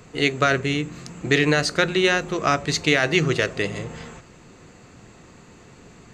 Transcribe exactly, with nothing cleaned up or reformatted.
एक बार भी विनाश कर लिया तो आप इसके आदी हो जाते हैं।